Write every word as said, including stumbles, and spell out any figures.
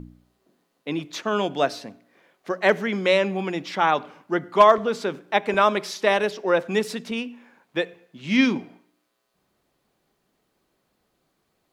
an eternal blessing for every man, woman, and child, regardless of economic status or ethnicity, that you